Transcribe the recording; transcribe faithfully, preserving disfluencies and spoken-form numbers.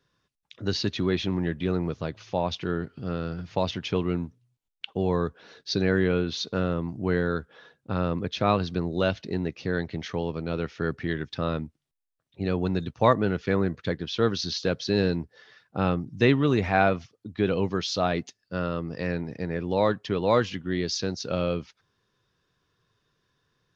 the situation when you're dealing with like foster uh, foster children, or scenarios um, where um, a child has been left in the care and control of another for a period of time. You know, when the Department of Family and Protective Services steps in, um, they really have good oversight um, and and a large to a large degree a sense of